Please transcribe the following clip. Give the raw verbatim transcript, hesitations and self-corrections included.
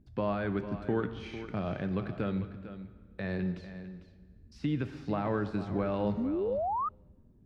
spy with the torch uh, and look at them and see the flowers as well.